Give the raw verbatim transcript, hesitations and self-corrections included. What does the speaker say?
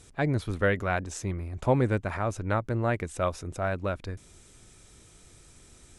Agnes was very glad to see me and told me that the house had not been like itself since I had left it.